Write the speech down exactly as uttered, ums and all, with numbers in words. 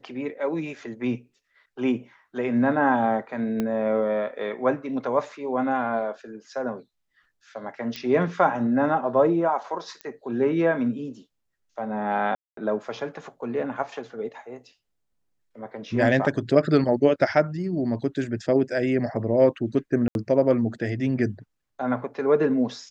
كبير أوي في البيت، ليه؟ لإن أنا كان آآ والدي متوفي وأنا في الثانوي، فما كانش ينفع إن أنا أضيّع فرصة الكلية من إيدي، فأنا لو فشلت في الكلية أنا هافشل في بقية حياتي، فما كانش يعني انت ينفع. كنت واخد الموضوع تحدي وما كنتش بتفوت اي محاضرات وكنت من الطلبة المجتهدين جدا. أنا كنت الواد الموس.